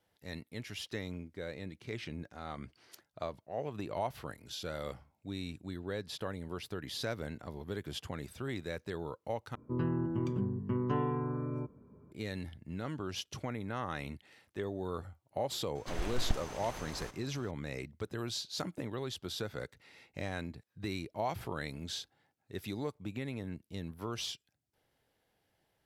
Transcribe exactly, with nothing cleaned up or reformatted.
an interesting uh, indication um, of all of the offerings. Uh, we we read starting in verse thirty-seven of Leviticus twenty-three that there were all kinds. In Numbers twenty-nine, there were also a list of offerings that Israel made, but there was something really specific. And the offerings, if you look beginning in, in verse